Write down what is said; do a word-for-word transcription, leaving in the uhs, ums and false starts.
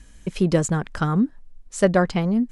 "If he does not come?" said D'Artagnan.